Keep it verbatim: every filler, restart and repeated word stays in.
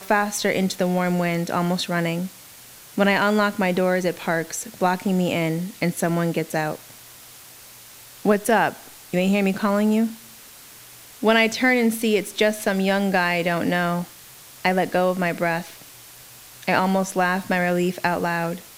faster into the warm wind, almost running. When I unlock my doors, it parks, blocking me in, and someone gets out. What's up? You may hear me calling you? When I turn and see it's just some young guy I don't know, I let go of my breath. I almost laugh my relief out loud.